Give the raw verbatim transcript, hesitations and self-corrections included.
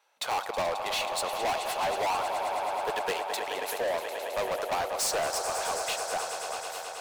talk about issues of life. I want the debate to be informed by what the Bible says about how we should value life.